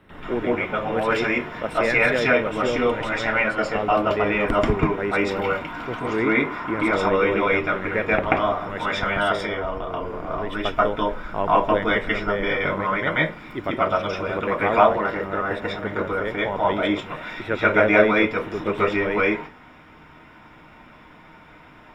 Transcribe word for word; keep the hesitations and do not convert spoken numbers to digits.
únic, no? Com s'ha dit, la ciència, la innovació, el coneixement és la seva falta del futur país que volem construir i el Salvador Illa ahir també primer terme, el coneixement ha de ser el l'eix factor al qual poder créixer també econòmicament i per tant doncs podem trobar que clau en aquest creixement que podem fer com a país. I si el candidat ho ha dit, el futur president ho ha dit,